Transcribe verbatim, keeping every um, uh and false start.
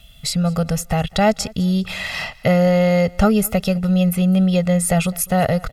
Musimy go dostarczać i to jest tak jakby między innymi jeden z zarzutów,